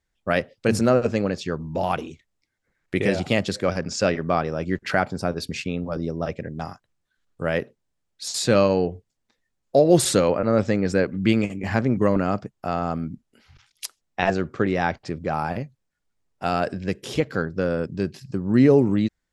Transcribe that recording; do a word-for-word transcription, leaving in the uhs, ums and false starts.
right? But it's another thing when it's your body, because yeah. you can't just go ahead and sell your body. Like, you're trapped inside this machine, whether you like it or not, right? So also another thing is that being, having grown up um, as a pretty active guy, uh, the kicker, the, the, the real reason